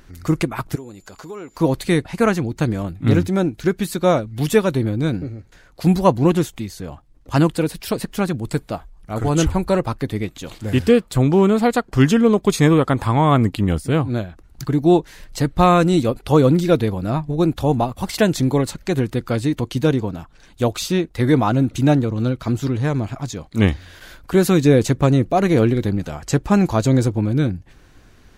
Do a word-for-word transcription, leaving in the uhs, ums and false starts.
음. 그렇게 막 들어오니까 그걸 그 어떻게 해결하지 못하면 음. 예를 들면 드레피스가 무죄가 되면은 음. 군부가 무너질 수도 있어요. 반역자를 색출, 색출하지 못했다라고 그렇죠. 하는 평가를 받게 되겠죠. 네. 이때 정부는 살짝 불질러 놓고 지내도 약간 당황한 느낌이었어요. 네. 그리고 재판이 여, 더 연기가 되거나 혹은 더 마, 확실한 증거를 찾게 될 때까지 더 기다리거나 역시 되게 많은 비난 여론을 감수를 해야만 하죠. 네. 그래서 이제 재판이 빠르게 열리게 됩니다. 재판 과정에서 보면은